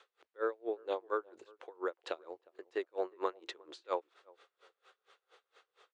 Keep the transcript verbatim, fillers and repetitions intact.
Beryl will now murder this poor reptile and take all the money to himself.